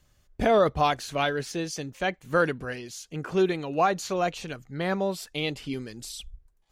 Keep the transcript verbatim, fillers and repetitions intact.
Parapox viruses infect vertebrates, including a wide selection of mammals and humans.